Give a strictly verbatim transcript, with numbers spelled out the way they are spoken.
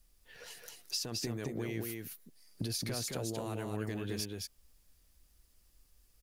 something, something that we've, we've discussed, discussed a lot, and we're going to just